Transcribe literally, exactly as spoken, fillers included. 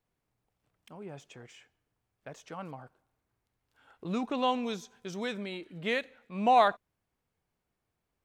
Oh yes, church. That's John Mark. Luke alone was is with me. Get Mark.